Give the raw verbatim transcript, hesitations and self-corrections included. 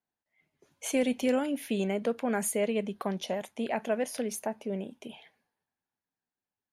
Si ritirò infine dopo una serie di concerti attraverso gli Stati Uniti.